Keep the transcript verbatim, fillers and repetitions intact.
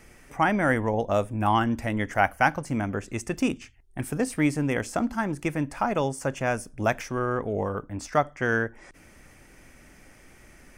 primary role of non-tenure track faculty members is to teach, and for this reason they are sometimes given titles such as lecturer or instructor.